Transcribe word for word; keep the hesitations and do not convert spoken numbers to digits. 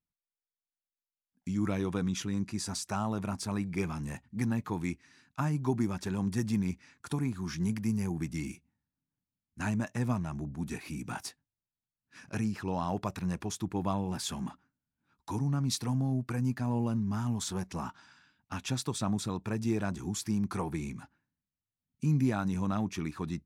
Jurajové myšlienky sa stále vracali k Evane, k Nekovi, aj k obyvateľom dediny, ktorých už nikdy neuvidí. Najmä Evana mu bude chýbať. Rýchlo a opatrne postupoval lesom. Korunami stromov prenikalo len málo svetla a často sa musel predierať hustým krovím. Indiáni ho naučili chodiť